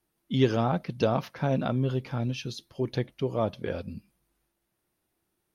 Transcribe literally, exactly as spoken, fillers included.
Irak darf kein amerikanisches Protektorat werden.